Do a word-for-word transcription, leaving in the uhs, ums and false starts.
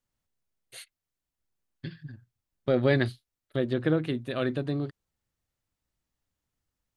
Pues bueno, pues yo creo que te- ahorita tengo